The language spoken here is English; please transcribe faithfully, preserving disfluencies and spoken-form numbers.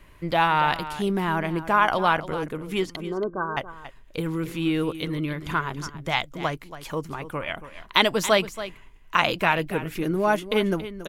And uh, it came out, and it got a lot of really good reviews. And then it got a review in the New York Times that, like, killed my career. And it was like, I got a good review in the watch in the